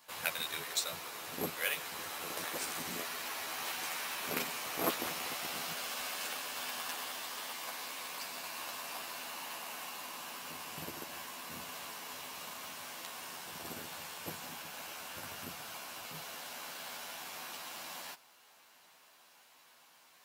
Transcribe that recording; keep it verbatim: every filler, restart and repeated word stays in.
having to do it yourself. Ready?